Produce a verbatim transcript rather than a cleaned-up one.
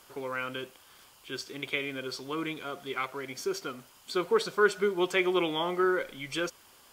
around it, just indicating that it's loading up the operating system. So of course the first boot will take a little longer. You just